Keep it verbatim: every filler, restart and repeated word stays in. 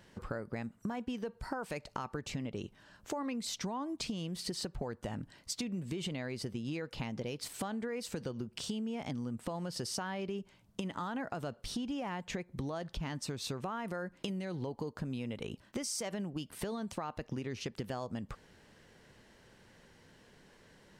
program might be the perfect opportunity. Forming strong teams to support them, Student Visionaries of the Year candidates fundraise for the Leukemia and Lymphoma Society in honor of a pediatric blood cancer survivor in their local community. This seven-week philanthropic leadership development program